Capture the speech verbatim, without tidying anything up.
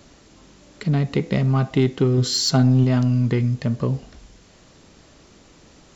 Can I take the M R T to San Lian Deng Temple?